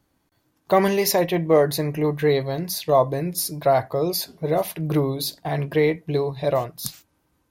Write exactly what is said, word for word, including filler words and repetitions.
Commonly sighted birds include ravens, robins, grackles, ruffed grouse and great blue herons.